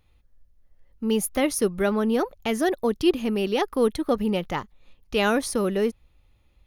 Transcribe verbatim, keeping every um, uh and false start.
Mister Subramaniam এজন অতি ধেমেলীয়া কৌতুক অভিনেতা। তেওঁৰ শ্ব'লৈ